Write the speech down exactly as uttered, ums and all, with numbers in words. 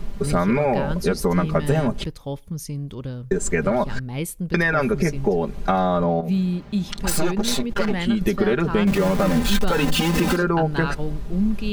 さんのやつをなんか全話聞いたんですけれども、ね、なんか結構あのすごくしっかり聞いてくれる、勉強のためにしっかり聞いてくれるお客